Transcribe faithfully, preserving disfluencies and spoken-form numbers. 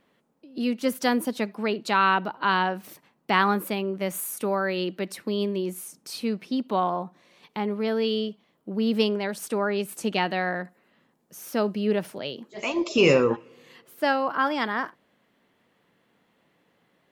you've just done such a great job of balancing this story between these two people and really weaving their stories together so beautifully. Thank you. So, Aliana,